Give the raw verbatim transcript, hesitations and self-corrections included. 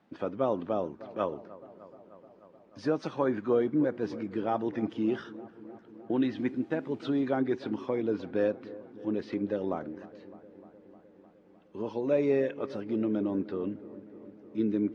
Fad bald, bald, bald. Sie hat sich aufgehoben, etwas gegrabbelt in Kirch und ist mit dem Teppel zugegangen zum Heules Bett und es ihm erlangt. Rocheleie hat sich genommen Anton in dem